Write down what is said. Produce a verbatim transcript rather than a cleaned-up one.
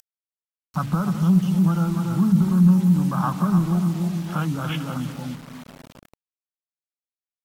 Абарҭ аусура гәыҩбараны иумаҳақәа ироуп ҳәа иашьҭан.